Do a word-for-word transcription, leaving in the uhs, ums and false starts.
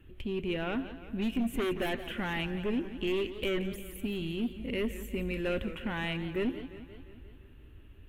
Criteria, we can say that triangle A M C is similar to triangle